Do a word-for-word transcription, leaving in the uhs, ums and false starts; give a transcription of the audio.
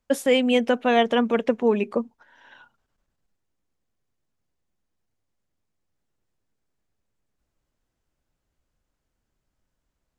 Procedimiento a pagar transporte público.